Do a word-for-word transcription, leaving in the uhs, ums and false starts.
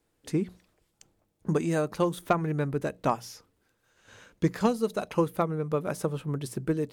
but you have a close family member that does. Because of that close family member that suffers from a disability,